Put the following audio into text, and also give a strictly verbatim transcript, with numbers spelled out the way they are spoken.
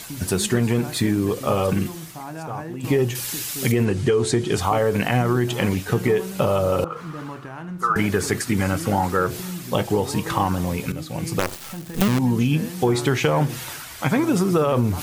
It's astringent to um, stop leakage. Again, the dosage is higher than average, and we cook it uh, thirty to sixty minutes longer, like we'll see commonly in this one. So that's Yuli oyster shell. I think this is um